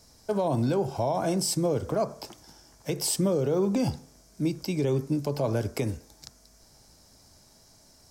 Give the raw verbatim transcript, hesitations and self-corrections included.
Det er vanlig å ha en smørklatt, et smørauge, midt i grauten på tallerken.